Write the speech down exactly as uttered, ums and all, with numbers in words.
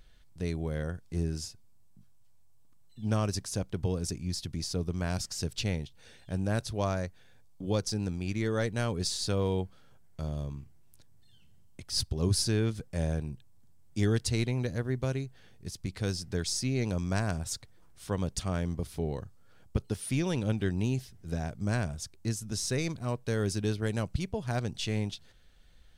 they wear is not as acceptable as it used to be. So the masks have changed. And that's why what's in the media right now is so um, explosive and irritating to everybody. It's because they're seeing a mask from a time before. But the feeling underneath that mask is the same out there as it is right now. People haven't changed.